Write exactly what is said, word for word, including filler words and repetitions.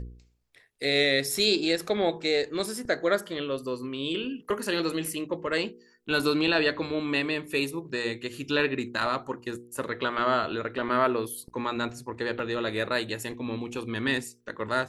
Eh, sí, y es como que, no sé si te acuerdas que en los dos mil, creo que salió en dos mil cinco por ahí, en los dos mil había como un meme en Facebook de que Hitler gritaba porque se reclamaba, le reclamaba a los comandantes porque había perdido la guerra y que hacían como muchos memes, ¿te acordás?